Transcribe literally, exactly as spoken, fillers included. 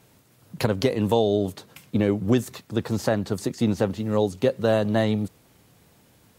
kind of get involved, you know, with the consent of sixteen and seventeen-year-olds, get their names